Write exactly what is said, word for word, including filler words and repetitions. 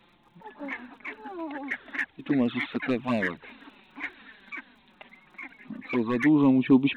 I tu masz jeszcze kawałek. Co za dużo musiał być